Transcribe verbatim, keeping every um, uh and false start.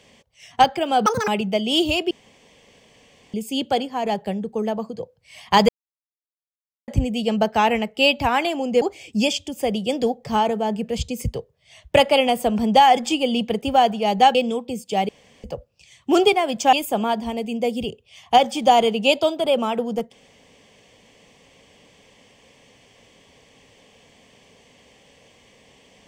ಅಕ್ರಮ ಮಾಡಿದ್ದಲ್ಲಿ ಹೇಬಿಸಿ ಪರಿಹಾರ ಕಂಡುಕೊಳ್ಳಬಹುದು. ಪ್ರತಿನಿಧಿ ಎಂಬ ಕಾರಣಕ್ಕೆ ಠಾಣೆ ಮುಂದೆ ಎಷ್ಟು ಸರಿ ಎಂದು ಖಾರವಾಗಿ ಪ್ರಶ್ನಿಸಿತು. ಪ್ರಕರಣ ಸಂಬಂಧ ಅರ್ಜಿಯಲ್ಲಿ ಪ್ರತಿವಾದಿಯಾದ ನೋಟಿಸ್ ಜಾರಿ ಮಾಡಿತು. ಮುಂದಿನ ವಿಚಾರಣೆ ಸಮಾಧಾನದಿಂದ ಇರಿ. ಅರ್ಜಿದಾರರಿಗೆ ತೊಂದರೆ ಮಾಡುವುದಕ್ಕೆ